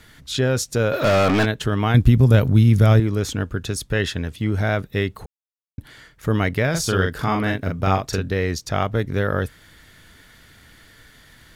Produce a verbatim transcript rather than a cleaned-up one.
Just a, a minute to remind people that we value listener participation. If you have a question for my guests or a comment about today's topic, there are